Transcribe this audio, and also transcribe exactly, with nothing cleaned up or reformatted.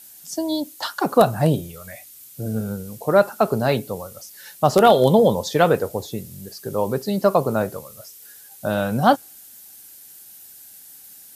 別に高くはないよね。うん、これは高くないと思います。まあそれは各々調べてほしいんですけど、別に高くないと思います。うん、な